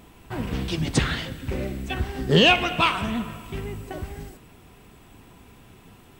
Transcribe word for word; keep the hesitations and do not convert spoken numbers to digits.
Give me time. Everybody